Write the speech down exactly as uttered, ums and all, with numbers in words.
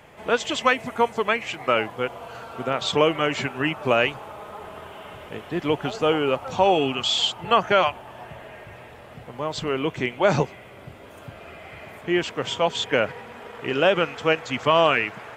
Let's just wait for confirmation though, but with that slow motion replay, it did look as though the pole just snuck up. And whilst we were looking, well, Piotr Grosowska, eleven twenty-five.